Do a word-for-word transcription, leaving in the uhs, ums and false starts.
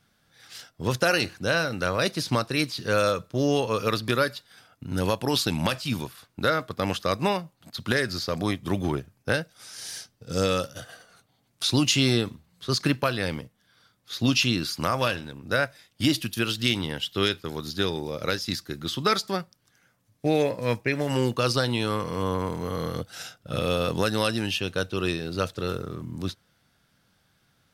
Во-вторых, да, давайте смотреть, э, по, разбирать вопросы мотивов, да, потому что одно цепляет за собой другое. Да? Э, в случае со Скрипалями, в случае с Навальным, да, есть утверждение, что это вот сделало российское государство по прямому указанию э, э, Владимира Владимировича, который завтра выступит.